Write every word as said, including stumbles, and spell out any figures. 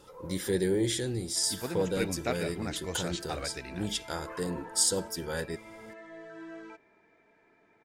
The federation is further divided into cantons, which are then subdivided